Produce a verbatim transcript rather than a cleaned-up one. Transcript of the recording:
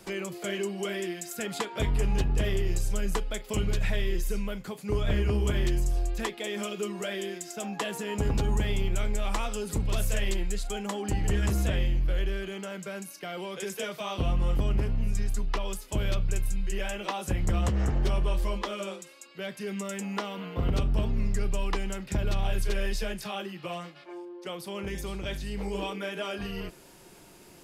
They don't fade away, same shit back in the days. Mein Zipbag voll mit Haze, in meinem Kopf nur eight oh eights. Take A, hör the race, I'm dancing in the rain. Lange Haare, super sane, ich bin holy wie Hussein. Faded in ein Benz, Skywalk ist der Fahrer, Mann. Von hinten siehst du blaues Feuer blitzen wie ein Rasengan. Körper from Earth, merkt ihr meinen Namen, Mann. Hab Bomben gebaut in einem Keller, als wär ich ein Taliban. Drums von links und rechts wie Muhammad Ali.